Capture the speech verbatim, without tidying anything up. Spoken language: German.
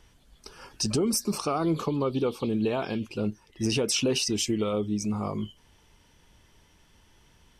Die dümmsten Fragen kommen mal wieder von den Lehrämtlern, die sich als schlechte Schüler erwiesen haben.